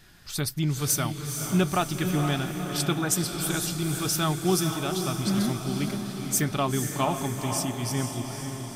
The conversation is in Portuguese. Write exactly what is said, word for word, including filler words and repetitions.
processo de inovação. Na prática, Filomena, estabelecem-se processos de inovação com as entidades da administração pública, central e local, como tem sido exemplo